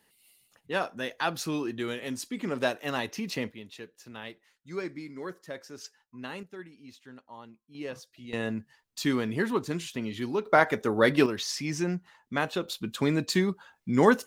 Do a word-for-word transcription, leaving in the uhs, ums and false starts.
Yeah, they absolutely do. And speaking of that N I T championship tonight, U A B North Texas, nine thirty Eastern on E S P N two. And here's what's interesting is you look back at the regular season matchups between the two. North